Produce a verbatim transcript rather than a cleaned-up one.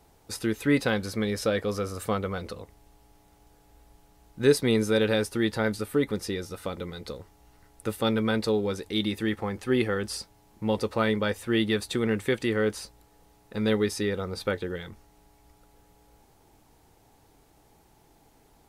through three times as many cycles as the fundamental. This means that it has three times the frequency as the fundamental. The fundamental was eighty-three point three hertz, multiplying by three gives two hundred fifty hertz, and there we see it on the spectrogram.